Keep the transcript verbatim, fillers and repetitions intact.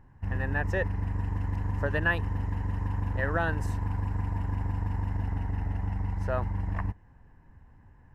And then that's it for the night. It runs. So